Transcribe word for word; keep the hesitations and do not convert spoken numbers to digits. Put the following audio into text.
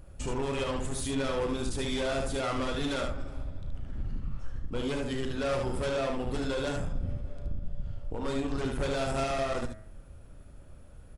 شرور أنفسنا ومن سيئات أعمالنا، من يهده الله فلا مضل له ومن يضلل فلا هادي